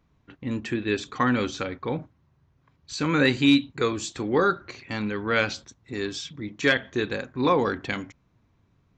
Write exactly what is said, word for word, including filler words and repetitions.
into this Carnot cycle. Some of the heat goes to work and the rest is rejected at lower temperature.